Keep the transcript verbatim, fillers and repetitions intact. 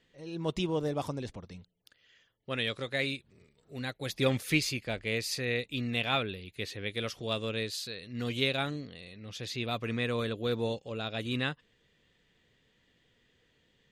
el motivo del bajón del Sporting? Bueno, yo creo que hay una cuestión física que es eh, innegable y que se ve que los jugadores eh, no llegan. Eh, no sé si va primero el huevo o la gallina.